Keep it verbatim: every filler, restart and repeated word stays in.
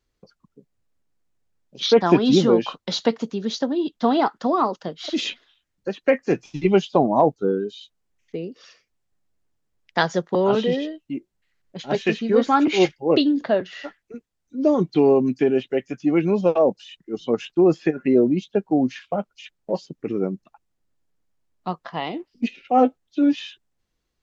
Estão em jogo. As expectativas estão, em, estão, em, estão altas. As, as expectativas estão altas? Sim. Estás a pôr que, as expectativas lá nos pinkers. Não estou a meter as expectativas nos altos. Eu só estou a ser realista com os factos que posso apresentar. Ok. Os factos